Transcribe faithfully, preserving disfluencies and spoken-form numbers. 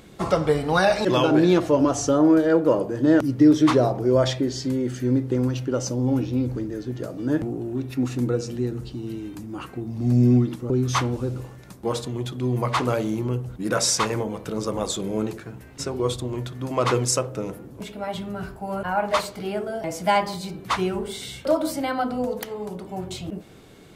Também, não é? Da minha formação é o Glauber, né? E Deus e o Diabo. Eu acho que esse filme tem uma inspiração longínqua em Deus e o Diabo, né? O último filme brasileiro que me marcou muito foi O Som ao Redor. Gosto muito do Macunaíma, Iracema, uma transamazônica. Eu gosto muito do Madame Satã. Os que mais me marcou, A Hora da Estrela, A Cidade de Deus, todo o cinema do, do, do Coutinho.